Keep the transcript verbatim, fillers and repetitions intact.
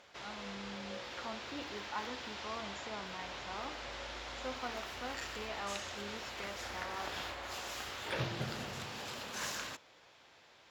um compete with other people instead of myself. So for the first day I was really stressed out.